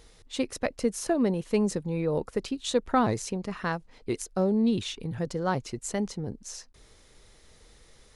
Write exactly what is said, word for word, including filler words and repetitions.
She expected so many things of New York that each surprise seemed to have its own niche in her delighted sentiments.